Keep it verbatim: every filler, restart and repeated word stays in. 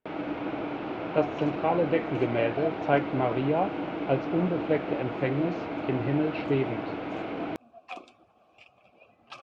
Das zentrale Deckengemälde zeigt Maria als unbefleckte Empfängnis im Himmel schwebend.